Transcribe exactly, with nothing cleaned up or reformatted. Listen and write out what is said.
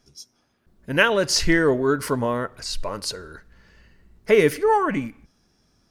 And now let's hear a word from our sponsor. Hey, if you're already